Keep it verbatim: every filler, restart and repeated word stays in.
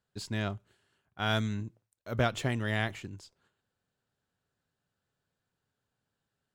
just now um, about chain reactions.